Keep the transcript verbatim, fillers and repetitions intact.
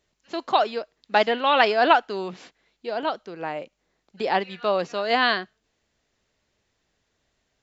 so called you by the law like you're allowed to you're allowed to like date other people also ya